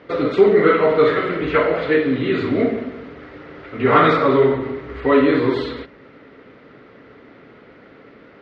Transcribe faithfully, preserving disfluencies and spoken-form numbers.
bezogen wird auf das öffentliche Auftreten Jesu, und Johannes also vor Jesus